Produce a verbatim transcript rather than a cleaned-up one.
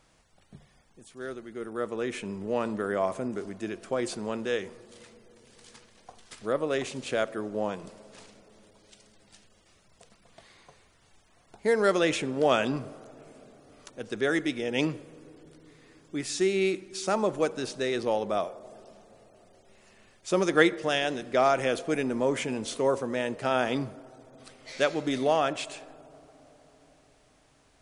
It's rare that we go to Revelation one very often, but we did it twice in one day. Revelation chapter one. Here in Revelation one, at the very beginning, we see some of what this day is all about. Some of the great plan that God has put into motion and store for mankind that will be launched